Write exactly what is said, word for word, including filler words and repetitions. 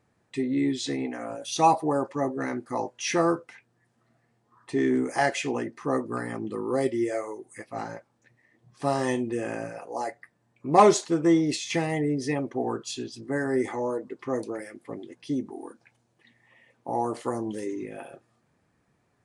to using a software program called Chirp to actually program the radio. If I find, uh, like most of these Chinese imports, it's very hard to program from the keyboard or from the uh,